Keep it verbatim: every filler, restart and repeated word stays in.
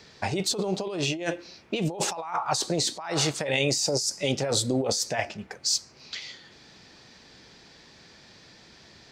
a ritzodontologia e vou falar as principais diferenças entre as duas técnicas.